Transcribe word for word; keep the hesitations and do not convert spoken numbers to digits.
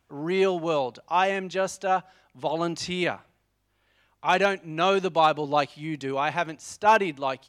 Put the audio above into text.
real world. I am just a volunteer. I don't know the Bible like you do. I haven't studied like